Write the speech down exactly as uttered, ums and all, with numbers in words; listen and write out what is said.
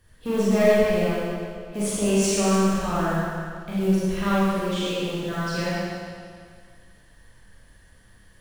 He was very pale, his face drawn with horror, and he was powerfully shaking with nausea.